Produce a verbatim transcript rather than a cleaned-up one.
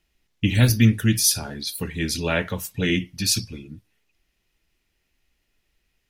He has been criticized for his lack of plate discipline.